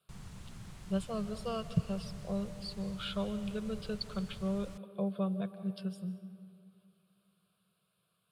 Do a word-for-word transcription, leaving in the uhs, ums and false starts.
Lesser Wizard has also shown limited control over magnetism.